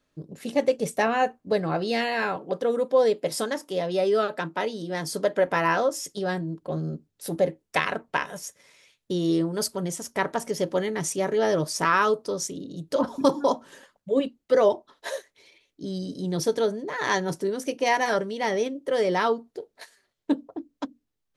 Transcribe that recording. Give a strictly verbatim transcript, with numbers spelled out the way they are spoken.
Fíjate que estaba, bueno, había otro grupo de personas que había ido a acampar y iban súper preparados, iban con súper carpas y unos con esas carpas que se ponen así arriba de los autos y, y todo muy pro. Y, y nosotros nada, nos tuvimos que quedar a dormir adentro del auto